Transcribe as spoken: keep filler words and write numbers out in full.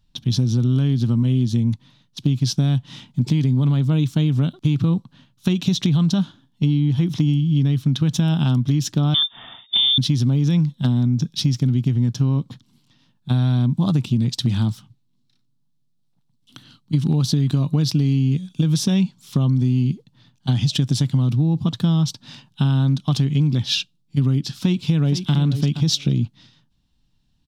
There's loads of amazing speakers there, including one of my very favourite people, Fake History Hunter, who hopefully you know from Twitter and Blue Sky. She's amazing, and she's going to be giving a talk. Um, what other keynotes do we have? We've also got Wesley Livesey from the uh, History of the Second World War podcast, and Otto English, who wrote Fake Heroes fake and heroes Fake and History.